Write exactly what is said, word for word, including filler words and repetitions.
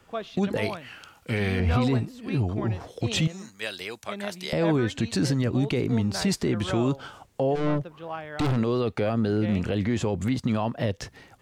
ud af. Øh, hele øh, rutinen med at lave podcast. Det er jo et stykke tid siden, jeg udgav min sidste episode, og det har noget at gøre med min religiøse overbevisning om, at